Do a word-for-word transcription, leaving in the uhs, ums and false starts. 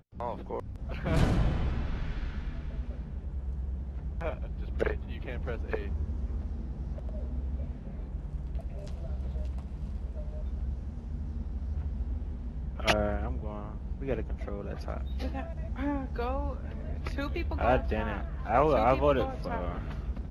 Oh, of course. Just press, you can't press A. Alright, I'm going. We gotta control that top. Uh, go. Two people go I didn't. I, I voted for.